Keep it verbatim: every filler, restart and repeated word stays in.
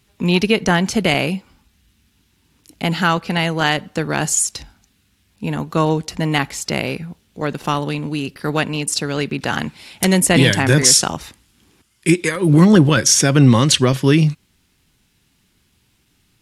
need to get done today, and how can I let the rest, you know, go to the next day or the following week, or what needs to really be done, and then setting yeah, time for yourself. It, we're only, what, seven months roughly